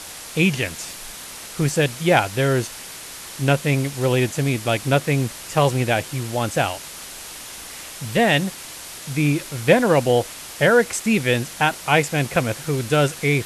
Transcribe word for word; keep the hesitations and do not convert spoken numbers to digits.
agent who said, yeah, there's nothing related to me. Like, nothing tells me that he wants out. Then the venerable Eric Stevens at Iceman Cometh, who does a